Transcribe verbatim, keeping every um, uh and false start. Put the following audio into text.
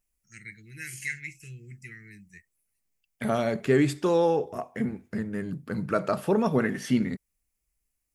a recomendar? ¿Qué has visto últimamente? Ah, que he visto ah, en, en el, en plataformas o en el cine.